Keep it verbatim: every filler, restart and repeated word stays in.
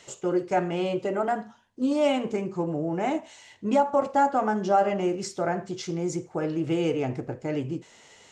storicamente, non hanno niente in comune. Mi ha portato a mangiare nei ristoranti cinesi, quelli veri, anche perché lì